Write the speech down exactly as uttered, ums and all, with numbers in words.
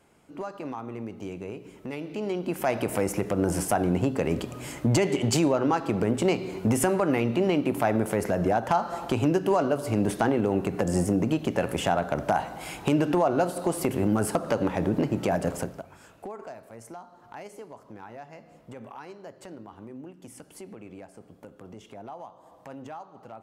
के मामले में दिए गए उन्नीस सौ पचानवे के फैसले पर नजरसानी नहीं करेगी। जज जी वर्मा की बेंच ने दिसंबर उन्नीस सौ पचानवे में फैसला दिया था कि हिंदुत्व लफ्ज़ हिंदुस्तानी लोगों की तर्ज ज़िंदगी की तरफ इशारा करता है। हिंदुत्व लफ्ज़ को सिर्फ मजहब तक महदूद नहीं किया जा सकता। कोर्ट का यह फैसला ऐसे वक्त में आया है जब आइंदा चंद माह में मुल्क की सबसे बड़ी रियासत उत्तर प्रदेश के अलावा पंजाब, उत्तराखंड